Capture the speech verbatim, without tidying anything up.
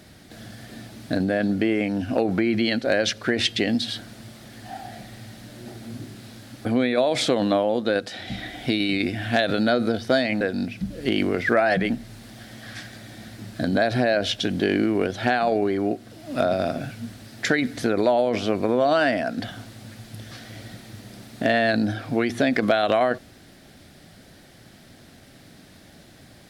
and then being obedient as Christians. We also know that he had another thing that he was writing, and that has to do with how we uh, treat the laws of the land. And we think about our